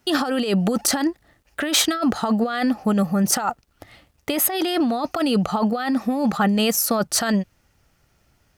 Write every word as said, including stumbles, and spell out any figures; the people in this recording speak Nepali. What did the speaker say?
उनीहरूले बुझ्छन् कृष्ण भगवान हुनुहुन्छ, त्यसैले म पनि भगवान हुँ भन्ने सोच्छन्।